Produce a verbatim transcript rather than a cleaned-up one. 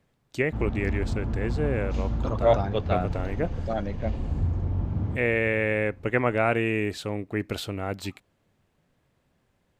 Chi è quello di Rio Estretese? Rocco Botanica. Botanica. E perché magari sono quei personaggi